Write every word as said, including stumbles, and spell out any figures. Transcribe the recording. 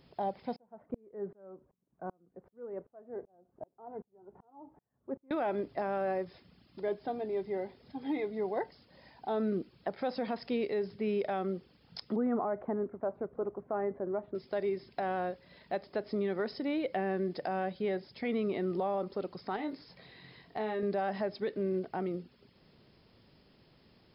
Uh, Professor Husky, is a, um, it's really a pleasure, uh, an honor to be on the panel with you. Um, uh, I've read so many of your so many of your works. Um, uh, Professor Husky is the um, William R. Kennan Professor of Political Science and Russian Studies uh, at Stetson University, and uh, he has training in law and political science, and uh, has written, I mean,